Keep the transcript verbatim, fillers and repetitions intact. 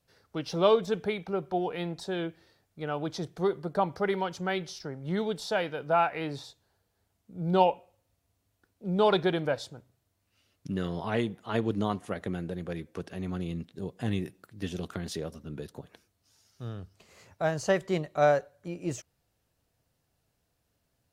which loads of people have bought into, you know, which has become pretty much mainstream, you would say that that is not not a good investment? No, I, I would not recommend anybody put any money into any digital currency other than Bitcoin. Mm. And Safedean, uh, is